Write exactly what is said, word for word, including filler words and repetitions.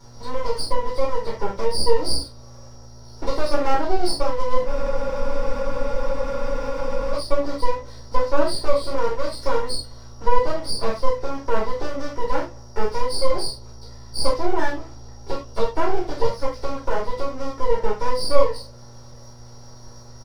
Minimum expenditure of the total sales, because the nominal expenditure, the first question always comes whether it's affecting positively to the total sales. Second one, if account is affecting positively to the total sales,